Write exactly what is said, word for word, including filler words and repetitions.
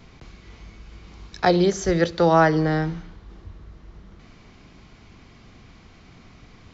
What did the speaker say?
алиса виртуальная